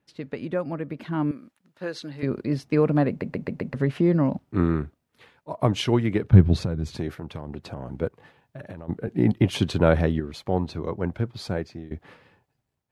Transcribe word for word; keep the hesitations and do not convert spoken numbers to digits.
But you don't want to become the person who is the automatic dick, dick, dick, dick every funeral. Mm. I'm sure you get people say this to you from time to time, but and I'm interested to know how you respond to it. When people say to you,